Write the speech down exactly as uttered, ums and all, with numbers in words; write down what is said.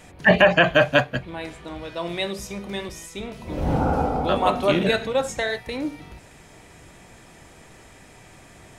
Mas não, vai dar um menos cinco, menos cinco. Pô, matou a criatura certa, hein?